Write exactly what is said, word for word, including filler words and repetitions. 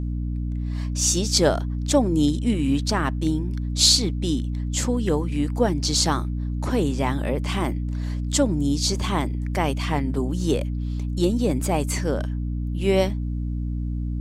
习者仲尼欲于诈兵，势必出游于冠之上，喟然而叹。仲尼之叹，盖叹鲁也。奄奄在侧，曰：